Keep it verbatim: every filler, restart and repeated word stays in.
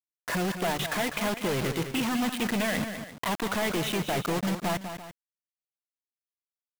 Code slash card calculator to see how much you can earn. Apple Card issued by Goldman Sachs.